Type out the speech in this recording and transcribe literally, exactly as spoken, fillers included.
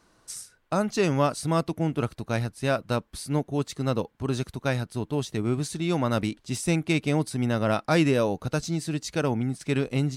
アンチェーンはスマートコントラクト開発や ダップス の構築などプロジェクト開発を通して ウェブスリー を学び、実践経験を積みながらアイデアを形にする力を身につけるエンジ